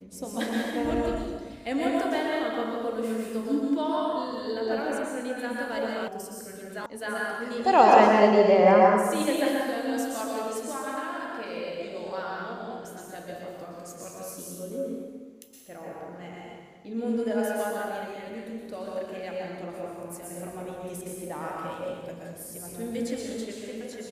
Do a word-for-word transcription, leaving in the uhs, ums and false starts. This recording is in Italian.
Insomma, è molto bello ma poco conosciuto, un po' la parola sincronizzato va rifatto sincronizzato. Esatto. Quindi, però rende l'idea. Sì, esatto, è uno sport di squadra che io amo, nonostante abbia fatto anche sport singoli, però per me il mondo della squadra viene di tutto, oltre che appunto la formazione, forma venti che ti dà, che è importantissima. Tu invece facevi